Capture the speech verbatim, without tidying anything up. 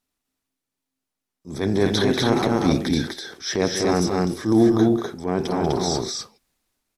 Wenn der Trecker abbiegt, schert sein Pflug weit aus.